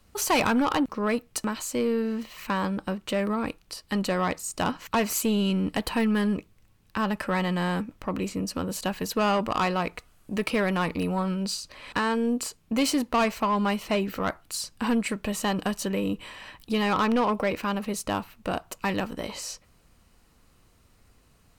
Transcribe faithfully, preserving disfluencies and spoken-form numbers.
I'll say I'm not a great, massive fan of Joe Wright and Joe Wright's stuff. I've seen Atonement, Anna Karenina, probably seen some other stuff as well, but I like the Keira Knightley ones, and this is by far my favourite, one hundred percent utterly. You know, I'm not a great fan of his stuff, but I love this.